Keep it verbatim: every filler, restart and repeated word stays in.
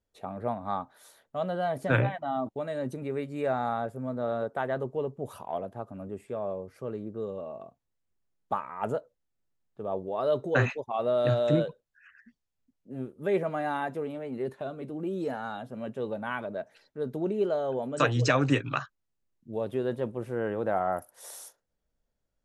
强盛哈。然后呢，但是现在对，呢，国内的经济危机啊什么的，大家都过得不好了，他可能就需要设立一个靶子，对吧？我的过得哎，不好要中的，嗯，为什么呀？就是因为你这个台湾没独立呀，什么这个那个的，这独立了，我们就转移不能。焦点吧。我觉得这不是有点儿。